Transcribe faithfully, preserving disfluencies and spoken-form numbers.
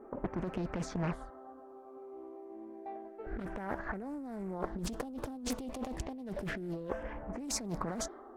お届けいたします。またハローワンを身近に感じていただくための工夫を随所に凝らして